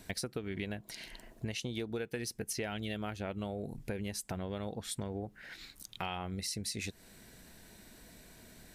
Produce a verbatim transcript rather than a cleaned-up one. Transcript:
jak se to vyvine. Dnešní díl bude tedy speciální, nemá žádnou pevně stanovenou osnovu a myslím si, že